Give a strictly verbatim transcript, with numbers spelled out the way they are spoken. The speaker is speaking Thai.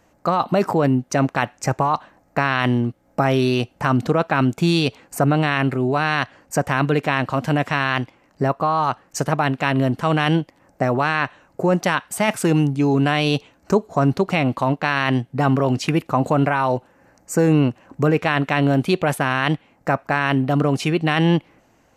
ก็ไม่ควรจำกัดเฉพาะการไปทำธุรกรรมที่สำนักงานหรือว่าสถานบริการของธนาคารแล้วก็สถาบันการเงินเท่านั้นแต่ว่าควรจะแทรกซึมอยู่ในทุกหนทุกแห่งของการดำรงชีวิตของคนเราซึ่งบริการการเงินที่ประสานกับการดำรงชีวิตนั้น